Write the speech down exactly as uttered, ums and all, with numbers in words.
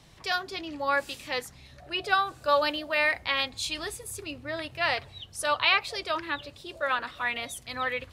don't anymore because we don't go anywhere and she listens to me really good. So I actually don't have to keep her on a harness in order to